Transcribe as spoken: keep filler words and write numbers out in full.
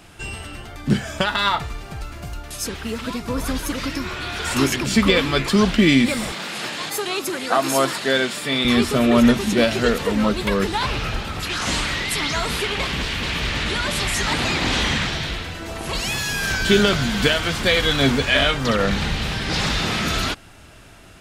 She getting my two piece. I'm more scared of seeing someone that's get hurt or much worse. She looks devastating as ever.